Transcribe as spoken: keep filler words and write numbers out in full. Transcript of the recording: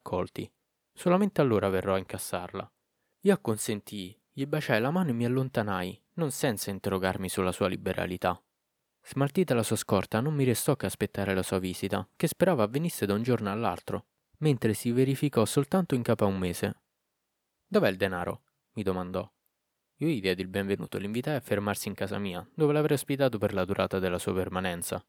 raccolti. Solamente allora verrò a incassarla. Io acconsentii, gli baciai la mano e mi allontanai, non senza interrogarmi sulla sua liberalità. Smaltita la sua scorta, non mi restò che aspettare la sua visita, che speravo avvenisse da un giorno all'altro, mentre si verificò soltanto in capo a un mese. «Dov'è il denaro?» mi domandò. Io gli diedi il benvenuto e l'invitai a fermarsi in casa mia, dove l'avrei ospitato per la durata della sua permanenza.